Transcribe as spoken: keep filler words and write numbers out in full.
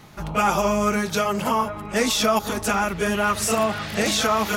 بهار جان ها ای شاخ تر به رقصا ای شاخ